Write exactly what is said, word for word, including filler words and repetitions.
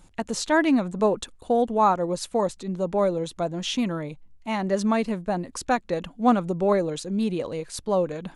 At the starting of the boat, cold water was forced into the boilers by the machinery, and, as might have been expected, one of the boilers immediately exploded.